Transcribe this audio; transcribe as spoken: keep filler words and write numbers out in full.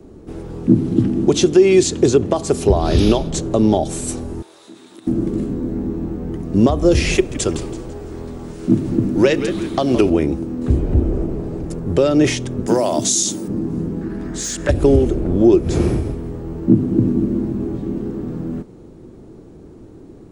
Which of these is a butterfly, not a moth? Mother Shipton, red underwing, burnished brass, speckled wood.